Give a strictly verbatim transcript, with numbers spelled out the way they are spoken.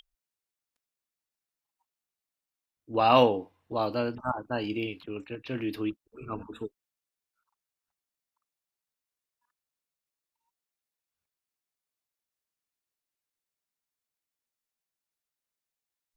哇哦，哇，那那那一定就这这旅途一定非常不错。